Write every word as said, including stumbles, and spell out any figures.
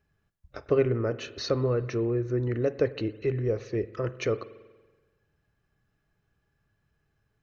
Après le match, Samoa Joe est venu l'attaquer et lui a fait un choke.